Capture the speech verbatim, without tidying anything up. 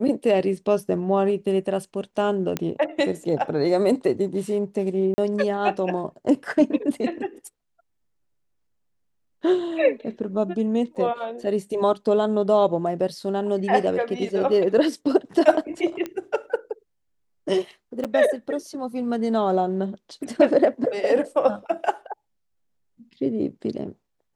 Mentre la risposta è muori teletrasportandoti, perché Esatto. praticamente ti disintegri in ogni atomo e quindi e probabilmente Buono. saresti morto l'anno dopo, ma hai perso un anno di vita Eh, perché ti sei capito? teletrasportato. Capito? Potrebbe essere il prossimo film di Nolan, ci dovrebbe Vero. essere. Incredibile.